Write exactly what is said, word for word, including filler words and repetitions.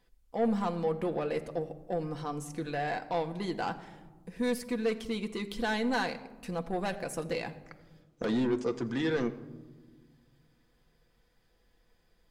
om han mår dåligt och om han skulle avlida. Hur skulle kriget i Ukraina kunna påverkas av det? Ja, givet att det blir en